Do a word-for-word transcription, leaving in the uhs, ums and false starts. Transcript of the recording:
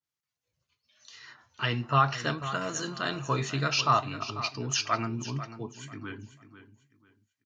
Einparkrempler sind ein häufiger Schaden an Stoßstangen und Kotflügeln.